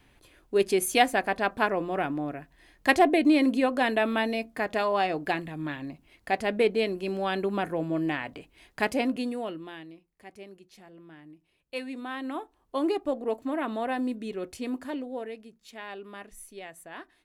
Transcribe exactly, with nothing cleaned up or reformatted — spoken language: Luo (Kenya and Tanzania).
weche siasa kata paro moro amora. Kata bed ni en gi oganda mane kata oayo oganda mane. Kata bed ni en gi mwandu maromo nade. Kata en gi nyuol mane. Kata en gi chal mane. Ewi mano, onge pogruok moro amora mibiro tim kaluwore gi chal mar siasa